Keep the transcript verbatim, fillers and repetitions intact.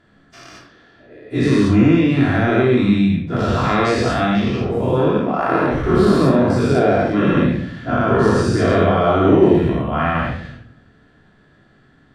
Is me having the highest financial flow? I personally consider that winning. Now, of course, this is the other value. You know, my